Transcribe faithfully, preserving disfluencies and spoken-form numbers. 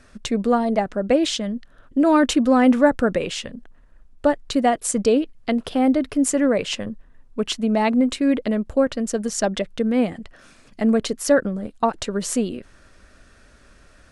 to blind approbation, nor to blind reprobation, but to that sedate and candid consideration which the magnitude and importance of the subject demand, and which it certainly ought to receive.